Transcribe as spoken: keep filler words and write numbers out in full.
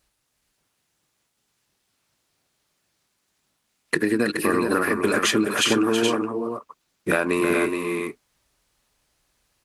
كده كده يعني انا بحب الاكشن عشان هو يعني